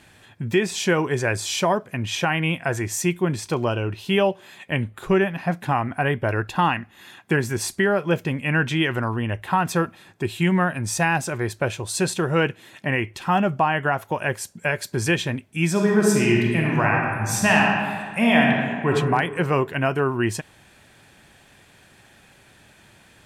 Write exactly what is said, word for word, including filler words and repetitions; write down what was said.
This show is as sharp and shiny as a sequined stilettoed heel and couldn't have come at a better time. There's the spirit-lifting energy of an arena concert, the humor and sass of a special sisterhood, and a ton of biographical ex- exposition easily received in Rad and Snap, and which might evoke another recent